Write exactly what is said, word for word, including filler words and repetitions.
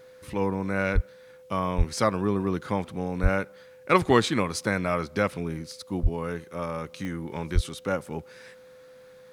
Flowed on that. Um, he sounded really, really comfortable on that. And, of course, you know, the standout is definitely Schoolboy uh, Q on Disrespectful.